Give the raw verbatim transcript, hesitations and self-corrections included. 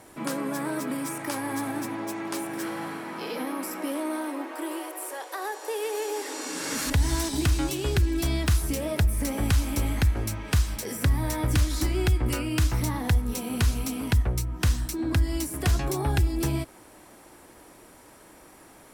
Была близка, я успела укрыться, а ты загляни мне в сердце, задержи дыхание, мы с тобой не